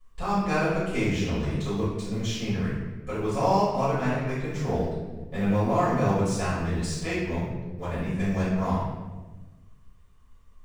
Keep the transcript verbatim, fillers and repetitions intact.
Tom got up occasionally to look to the machinery, but it was all automatically controlled, and an alarm bell would sound in his stateroom when anything went wrong.